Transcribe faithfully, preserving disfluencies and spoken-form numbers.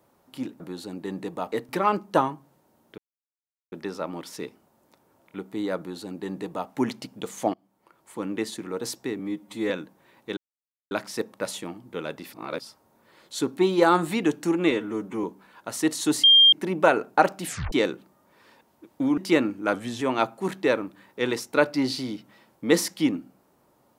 qu'il a besoin d'un débat. Il est grand temps de désamorcer. Le pays a besoin d'un débat politique de fond, fondé sur le respect mutuel et l'acceptation de la différence. Ce pays a envie de tourner le dos à cette société tribale artificielle où tiennent la vision à court terme et les stratégies mesquines